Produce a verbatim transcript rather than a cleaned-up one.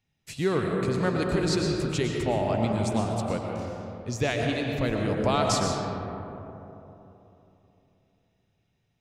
Fury, because remember the criticism for Jake Paul, I mean there's lots, but is that he didn't fight a real boxer.